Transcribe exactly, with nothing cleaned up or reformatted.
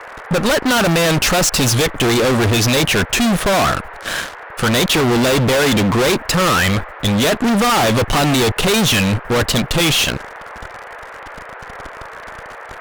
But let not a man trust his victory over his nature too far, for nature will lay buried a great time, and yet revive upon the occasion or temptation.